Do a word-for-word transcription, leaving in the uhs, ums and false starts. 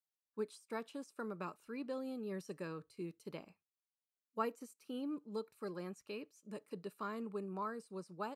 which stretches from about three billion years ago to today. Weitz' team looked for landscapes that could define when Mars was wet